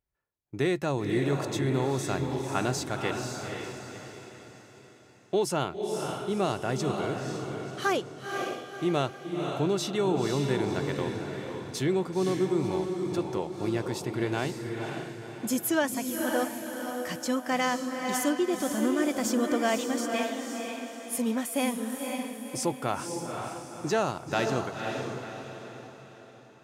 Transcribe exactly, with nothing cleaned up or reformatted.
データを入力中の王さんに話しかける。王さん、今大丈夫？はい。今この資料を読んでるんだけど、中国語の部分をちょっと翻訳してくれない？実は先ほど課長から急ぎでと頼まれた仕事がありまして、すみません。そっか。じゃあ大丈夫。